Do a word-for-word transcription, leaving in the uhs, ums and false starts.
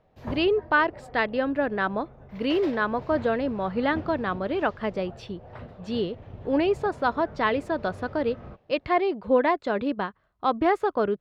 green park ଷ୍ଟାଡିୟମର ନାମ green ନାମକ ଜଣେ ମହିଳାଙ୍କ ନାମରେ ରଖାଯାଇଛି, ଯିଏ ଉଣେଇଶ ଶହ ଚାଳିଶ ଦଶକରେ ଏଠାରେ ଘୋଡ଼ା ଚଢ଼ିବା ଅଭ୍ୟାସ କରୁ